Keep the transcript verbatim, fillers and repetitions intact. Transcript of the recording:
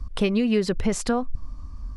Can you use a pistol?